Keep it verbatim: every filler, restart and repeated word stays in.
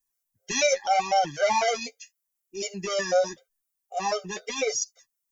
They are right in the middle of the disc.